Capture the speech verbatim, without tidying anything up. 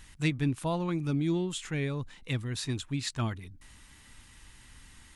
They've been following the mule's trail ever since we started.